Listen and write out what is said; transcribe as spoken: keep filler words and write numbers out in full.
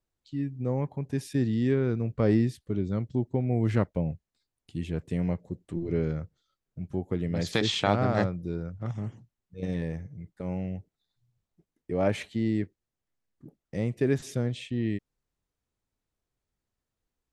que não aconteceria num país, por exemplo, como o Japão, que já tem uma cultura um pouco ali Mais mais fechada, né? fechada. Aham. É, então, eu acho que é interessante